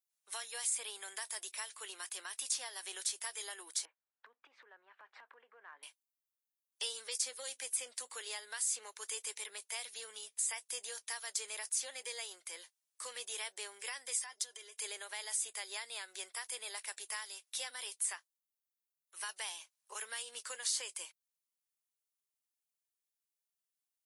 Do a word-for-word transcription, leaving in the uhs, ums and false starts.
Voglio essere inondata di calcoli matematici alla velocità della luce, tutti sulla mia faccia poligonale. E invece voi pezzentucoli al massimo potete permettervi un i sette di ottava generazione della Intel, come direbbe un grande saggio delle telenovelas italiane ambientate nella capitale, che amarezza. Vabbè, ormai mi conoscete.